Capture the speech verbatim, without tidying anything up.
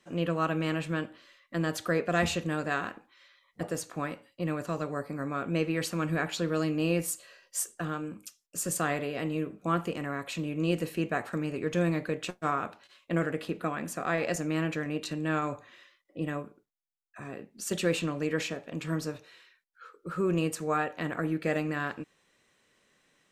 need a lot of management, and that's great, but I should know that at this point, you know, with all the working remote. Maybe you're someone who actually really needs um, society, and you want the interaction, you need the feedback from me that you're doing a good job in order to keep going. So I, as a manager, need to know, you know, uh, situational leadership in terms of who needs what, and are you getting that?